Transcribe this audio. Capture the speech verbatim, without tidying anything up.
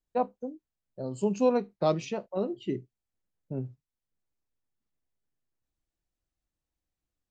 Yaptım. Yani sonuç olarak daha bir şey yapmadım ki. Hı.